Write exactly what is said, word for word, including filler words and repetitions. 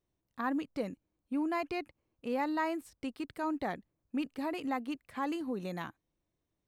ᱟᱨ ᱢᱤᱫᱴᱟᱝ United airlines ticket counter ᱢᱤᱫ ᱜᱷᱟᱹᱲᱤᱡ ᱞᱟᱹᱜᱤᱫ ᱠᱷᱟᱹᱞᱤ ᱦᱩᱭ ᱞᱮᱱᱟ ᱾